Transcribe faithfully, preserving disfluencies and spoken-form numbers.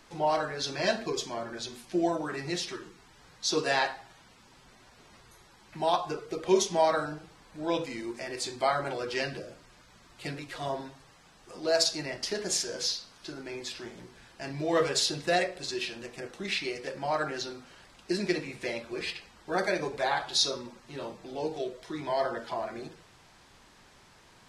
modernism and postmodernism forward in history, so that mo the, the postmodern worldview and its environmental agenda can become less in antithesis to the mainstream and more of a synthetic position that can appreciate that modernism isn't going to be vanquished. We're not going to go back to some, you know, local pre-modern economy.